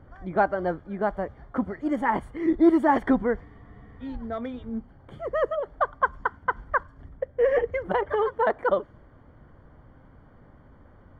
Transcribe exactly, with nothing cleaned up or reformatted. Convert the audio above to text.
You got the, you got the, Cooper, eat his ass! Eat his ass, Cooper! Eating, I'm eating. Back up, back up.